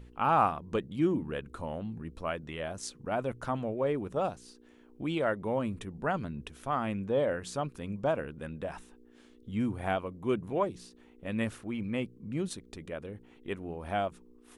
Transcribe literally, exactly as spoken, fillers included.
"Ah, but you, Redcomb," replied the ass, "rather come away with us. We are going to Bremen to find there something better than death. You have a good voice, and if we make music together, it will have